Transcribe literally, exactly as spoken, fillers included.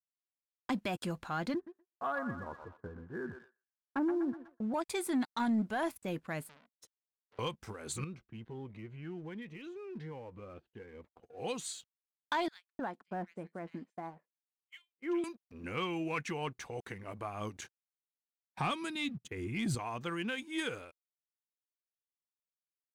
I beg your pardon? I'm not offended. I mean, what is an unbirthday present? A present people give you when it isn't your birthday, of course. I like, like birthday presents there. You don't know what you're talking about. How many days are there in a year?